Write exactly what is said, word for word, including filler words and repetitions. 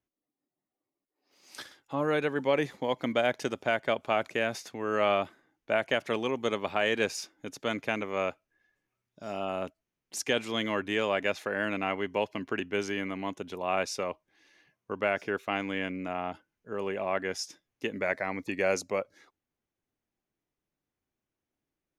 All right, everybody. Welcome back to the Pack Out Podcast. We're uh, back after a little bit of a hiatus. It's been kind of a uh, scheduling ordeal, I guess, for Aaron and I. We've both been pretty busy in the month of July, so we're back here finally in uh, early August, getting back on with you guys. But